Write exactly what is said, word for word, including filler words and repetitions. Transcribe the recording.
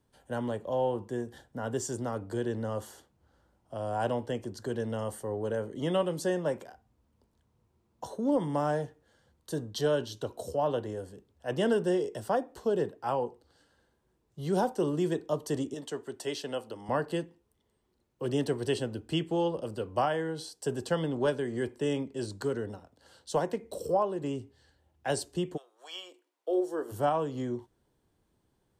And I'm like, oh, th- nah, this is not good enough. Uh, I don't think it's good enough or whatever. You know what I'm saying? Like, who am I to judge the quality of it? At the end of the day, if I put it out, you have to leave it up to the interpretation of the market or the interpretation of the people, of the buyers, to determine whether your thing is good or not. So I think quality, as people, we overvalue